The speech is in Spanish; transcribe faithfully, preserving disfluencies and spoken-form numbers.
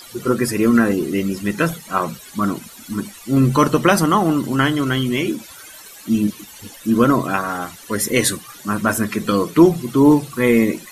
yo creo que sería una de, de mis metas, ah, bueno, un corto plazo, ¿no? Un, un año, un año y medio. Y, y bueno, ah, pues eso, más, más que todo. Tú, tú, eh,